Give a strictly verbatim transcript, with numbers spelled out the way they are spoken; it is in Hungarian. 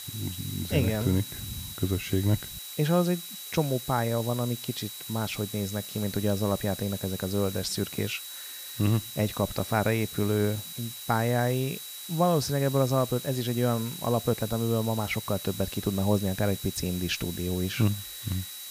zének tűnik a közösségnek. És az egy csomó pálya van, ami kicsit máshogy néznek ki, mint ugye az alapjátéknak ezek a zöldes, szürkés, uh-huh. egy kaptafára épülő pályái. Valószínűleg ebből az alapötlet, ez is egy olyan alapötlet, amiből ma már sokkal többet ki tudna hozni, akár egy pici indie stúdió is. Uh-huh.